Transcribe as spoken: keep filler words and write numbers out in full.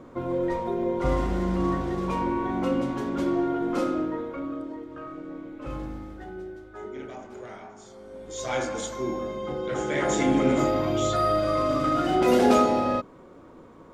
Forget about the crowds, the size of the school, their fancy uniforms.